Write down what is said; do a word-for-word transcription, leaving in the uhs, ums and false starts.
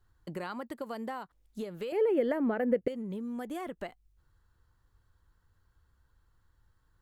கிராமத்துக்கு வந்தா என் வேலையெல்லாம் மறந்துட்டு நிம்மதியா இருப்பேன்.